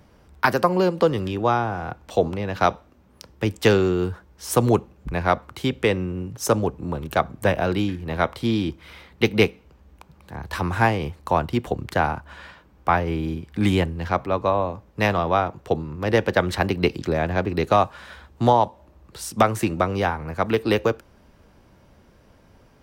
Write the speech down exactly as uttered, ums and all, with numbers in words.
อาจจะต้องเริ่มต้นอย่างนี้ว่าผมเนี่ยนะครับไปเจอสมุดนะครับที่เป็นสมุดเหมือนกับไดอารี่นะครับที่เด็กๆทำให้ก่อนที่ผมจะไปเรียนนะครับแล้วก็แน่นอนว่าผมไม่ได้ประจำชั้นเด็กๆอีกแล้วนะครับเด็กๆก็มอบบางสิ่งบางอย่างนะครับเล็กๆไว้